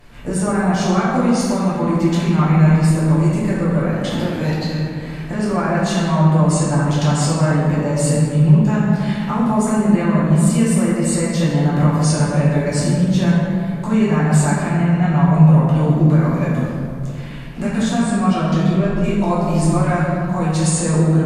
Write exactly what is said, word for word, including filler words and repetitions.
Zorana Šovaković, spoljnopolitički novinarista Politike, dobro večer. Dobro večer. Razgovarat ćemo do sedamnaest časova i pedeset minuta, a u poslednjem delu emisije sledi sećanje na profesora Predraga Simića, koji je danas sahranjen na Novom groblju u Beogradu. Dakle, šta se može očekivati od izbora koji će se u